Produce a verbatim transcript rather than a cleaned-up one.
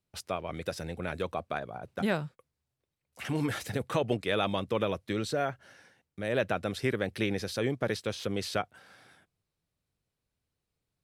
vastaavaa, mitä sä niin kuin näet joka päivä. Että Joo. Mun mielestä niin kaupunkielämä on todella tylsää. Me eletään tämmöisessä hirveän kliinisessä ympäristössä, missä